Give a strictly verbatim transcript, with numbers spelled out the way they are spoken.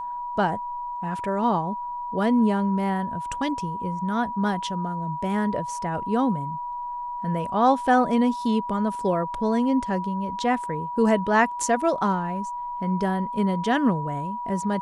But, after all, one young man of twenty is not much among a band of stout yeomen. And they all fell in a heap on the floor, pulling and tugging at Geoffrey, who had blacked several eyes and done, in a general way, as much